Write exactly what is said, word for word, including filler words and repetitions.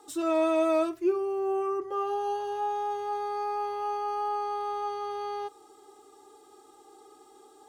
of your mind.